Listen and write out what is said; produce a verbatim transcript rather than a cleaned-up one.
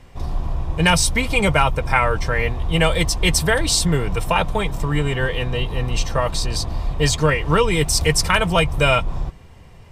And now speaking about the powertrain, you know, it's it's very smooth. The five point three liter in the in these trucks is is great. Really, it's it's kind of like the